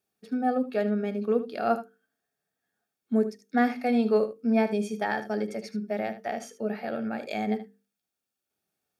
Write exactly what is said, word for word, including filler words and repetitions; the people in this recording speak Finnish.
jos mä menen lukioon, niin mä menen niinku lukioon. Mutta mä ehkä niinku mietin sitä, että valitseks mä periaatteessa urheilun vai en.